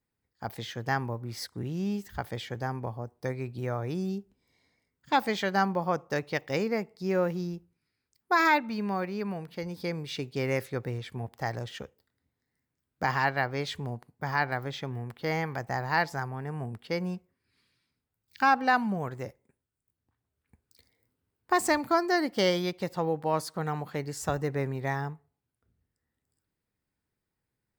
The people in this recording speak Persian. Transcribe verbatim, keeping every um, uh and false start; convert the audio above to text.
خفه شدم با بیسکویت، خفه شدم با هات‌داگ گیاهی، خفه شدم با هات‌داگ غیر گیاهی و هر بیماری ممکنی که میشه گرفت یا بهش مبتلا شد. به هر روش مب... به هر روش ممکن و در هر زمان ممکنی قبلا مرده. پس امکان داره که یک کتابو باز کنم و خیلی ساده بمیرم؟